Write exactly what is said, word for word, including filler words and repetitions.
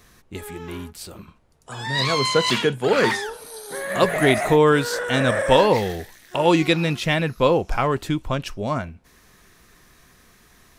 if you need some. Oh man, that was such a good voice. Upgrade cores and a bow. Oh, you get an enchanted bow. Power two, punch one.